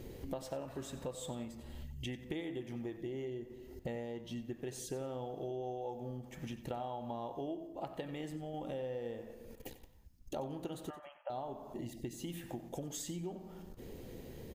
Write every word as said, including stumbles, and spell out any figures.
passaram por situações de perda de um bebê, é, de depressão ou algum tipo de trauma, ou até mesmo é, algum transtorno mental específico, consigam